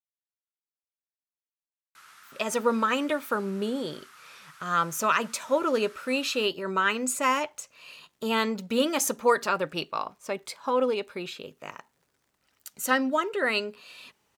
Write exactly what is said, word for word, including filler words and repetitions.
as a reminder for me. Um, so I totally appreciate your mindset and being a support to other people. So I totally appreciate that. So I'm wondering,